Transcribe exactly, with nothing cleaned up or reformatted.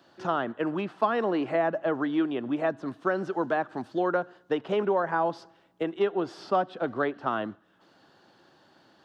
time, and we finally had a reunion. We had some friends that were back from Florida. They came to our house, and it was such a great time.